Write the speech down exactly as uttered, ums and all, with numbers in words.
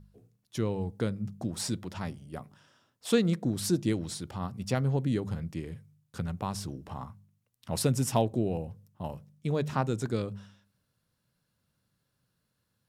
就跟股市不太一样。所以你股市跌 百分之五十， 你加密货币有可能跌可能 百分之八十五， 好，甚至超过，好，因为它的这个